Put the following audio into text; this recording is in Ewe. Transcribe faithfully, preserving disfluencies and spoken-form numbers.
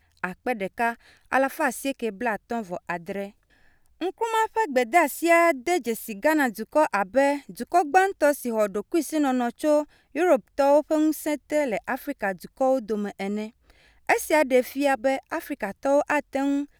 akpe ɖeka alafa asieke blaatɔ̃ vɔ adre. Nkrumah ƒe gbedeasia de dzesi Ghana dukɔ abe dukɔ gbãtɔ si xɔ ɖokuisinɔnɔ tso Europtɔwo ƒe ŋusẽ te le Afrika dukɔwo dome ene. Esia ɖe fia be Afrikatɔwo ate ŋu